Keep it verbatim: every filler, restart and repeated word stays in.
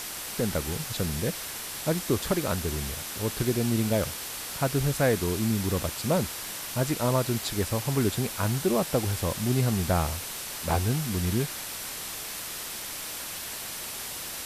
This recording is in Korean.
된다고 하셨는데 아직도 처리가 안 되고 있네요. 어떻게 된 일인가요? 카드 회사에도 이미 물어봤지만 아직 아마존 측에서 환불 요청이 안 들어왔다고 해서 문의합니다. 라는 문의를